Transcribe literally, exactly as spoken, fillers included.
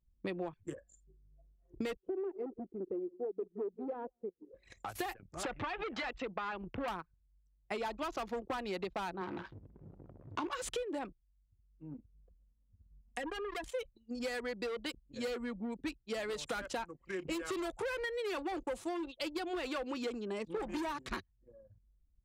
Me boy. Yes. Me tuma entity say for be be ate. Say say private jet by mpoa. E ya do so fon kwa na ye defa na. I'm asking them. Mm. And then you see, you rebuild it, you regroup it, you restructure. Into no crown and you won't perform a young way, you're more young, so be a cat.